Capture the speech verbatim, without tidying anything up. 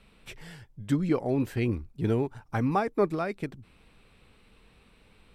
do your own thing, you know. I might not like it,